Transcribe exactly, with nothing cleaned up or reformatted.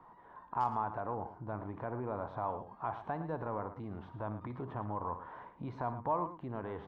A Mataró, d'en Ricard Viladesau, a Estany de Travertins, d'en Pitu Chamorro, i Sant Pol Quinoresc,